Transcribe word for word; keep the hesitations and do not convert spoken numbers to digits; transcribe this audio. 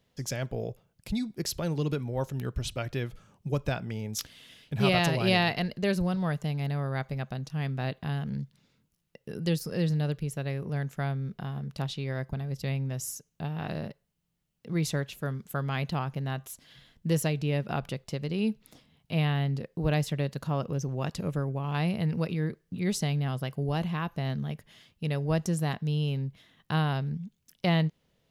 example. Can you explain a little bit more from your perspective what that means and how yeah, that's aligning? Yeah, and there's one more thing. I know we're wrapping up on time, but um, there's there's another piece that I learned from um, Tasha Eurich when I was doing this uh, research for, for my talk, and that's this idea of objectivity. And what I started to call it was what over why. And what you're you're saying now is like, what happened? Like, you know, what does that mean? Um, and